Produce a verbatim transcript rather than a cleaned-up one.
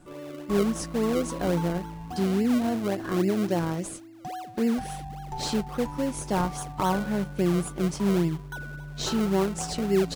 When school is over, do you know what Iman does? Oof! She quickly stuffs all her things into me. She wants to reach